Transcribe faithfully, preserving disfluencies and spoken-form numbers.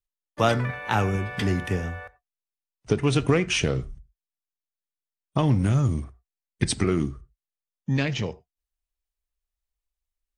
One hour later. That was a great show. Oh no, it's blue. Nigel.